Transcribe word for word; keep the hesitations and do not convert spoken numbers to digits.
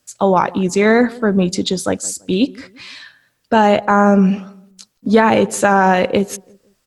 a lot easier for me to just like speak. But um, yeah, it's uh, it's